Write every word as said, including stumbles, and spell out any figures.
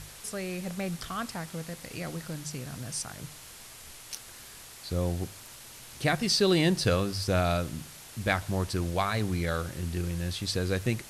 had made contact with it, but yeah, we couldn't see it on this side. So Kathy Ciliento is uh, back more to why we are doing this. She says, I think